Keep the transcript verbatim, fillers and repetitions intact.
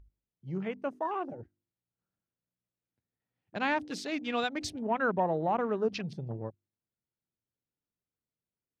You hate the Father. And I have to say, you know, that makes me wonder about a lot of religions in the world.